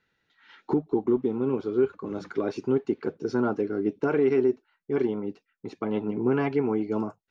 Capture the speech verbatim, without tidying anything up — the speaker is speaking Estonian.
Kuku klubi mõnusas õhkkonnas kõlasid nutikate sõnadega kitarrihelid ja riimid, mis panid nii mõnegi muigama.